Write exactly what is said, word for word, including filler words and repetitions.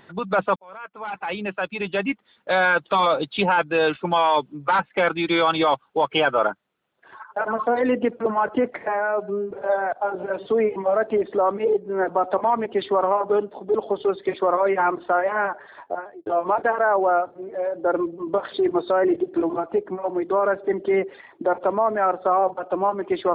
بود به سفارت و تعیین سفیر جدید تا چی حد شما بحث کردی روی آن یا واقعیت داره؟ مسائل دیپلماتیک از سوی امارت اسلامی با تمام کشورها بالخصوص کشورهای همسایه ادامه داره و در بخش مسائل دیپلماتیک ما امیدوار هستیم که در تمام عرصه ها با تمام کشور